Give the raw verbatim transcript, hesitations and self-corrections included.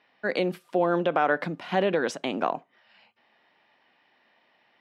informed about our competitors' angle.